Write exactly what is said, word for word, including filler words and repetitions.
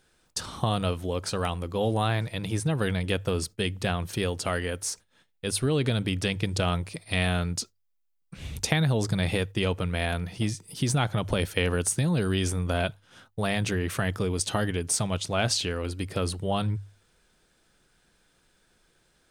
ton of looks around the goal line, and he's never going to get those big downfield targets. It's really going to be dink and dunk, and Tannehill's going to hit the open man. He's he's not going to play favorites. The only reason that Landry, frankly, was targeted so much last year was because one